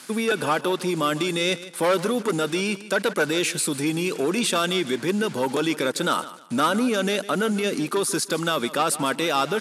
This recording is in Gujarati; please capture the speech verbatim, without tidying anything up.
પૂર્વીય ઘાટોથી માંડીને ફળદ્રુપ નદી તટપ્રદેશ સુધીની ઓડિશાની વિભિન્ન ભૌગોલિક રચના નાની અને અનન્ય ઇકોસિસ્ટમના વિકાસ માટે આદર્શ